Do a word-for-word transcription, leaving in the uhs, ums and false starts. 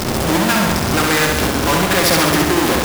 thứ năm là về có những cây xe bằng thứ tư rồi.